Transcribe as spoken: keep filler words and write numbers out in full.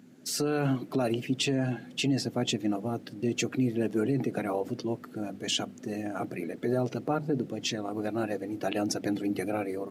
să clarifice cine se face vinovat de ciocnirile violente care au avut loc pe șapte aprilie. Pe de altă parte, după ce la guvernare a venit Alianța pentru Integrare